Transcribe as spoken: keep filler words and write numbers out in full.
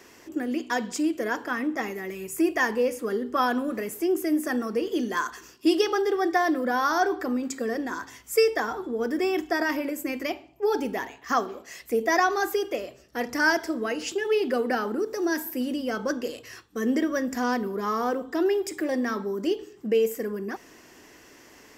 ನಲ್ಲಿ ಅಜ್ಜಿ ತರ ಕಾಣ್ತಾ ಇದ್ದಾಳೆ. ಸೀತಾಗೆ ಸ್ವಲ್ಪನೂ ಡ್ರೆಸ್ಸಿಂಗ್ ಸೆನ್ಸ್ ಅನ್ನೋದೇ ಇಲ್ಲ. ಹೀಗೆ ಬಂದಿರುವಂತಹ ನೂರಾರು ಕಮೆಂಟ್ಗಳನ್ನ ಸೀತಾ ಓದದೇ ಇರ್ತಾರ ಹೇಳಿ ಸ್ನೇಹಿತರೆ? ಓದಿದ್ದಾರೆ. ಹೌದು, ಸೀತಾರಾಮ ಸೀತೆ ಅರ್ಥಾತ್ ವೈಷ್ಣವಿ ಗೌಡ ಅವರು ತಮ್ಮ ಸೀರೆಯ ಬಗ್ಗೆ ಬಂದಿರುವಂತಹ ನೂರಾರು ಕಮೆಂಟ್ಗಳನ್ನ ಓದಿ ಬೇಸರವನ್ನ